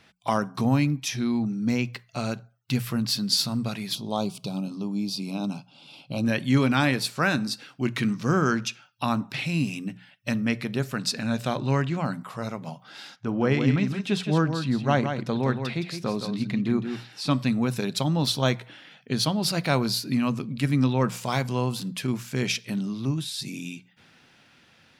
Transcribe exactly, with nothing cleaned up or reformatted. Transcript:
are going to make a difference in somebody's life down in Louisiana, and that you and I as friends would converge on pain and make a difference. And I thought, Lord, you are incredible. The way, the way you may think just words, words you write, write, but the Lord, the Lord takes those and he can, and he can do, do something with it. It's almost like it's almost like I was, you know, giving the Lord five loaves and two fish, and Lucy